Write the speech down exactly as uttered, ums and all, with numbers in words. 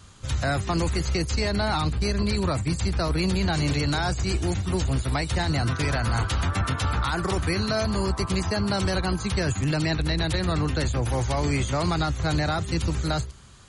Fanofihetsiketsehana ankeriny Oravisy taoriny nanendrena azy Oplo Vonjimaika ny antoerana. Andro Robel no teknisianina miaraka amintsika Jules Miandrinaina indray no hanolotra izao vaovao izao manatitra ny arabsy eto place